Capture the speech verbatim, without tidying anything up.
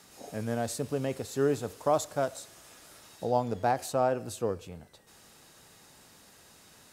And then I simply make a series of cross cuts along the back side of the storage unit.